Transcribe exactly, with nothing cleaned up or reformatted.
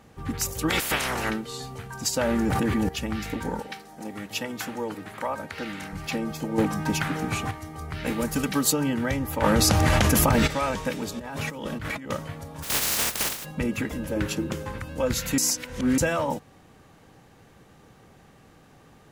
It's three founders deciding that they're going to change the world. And they're going to change the world with product, and they're going to change the world with distribution. They went to the Brazilian rainforest to find a product that was natural and pure. Major invention was to sell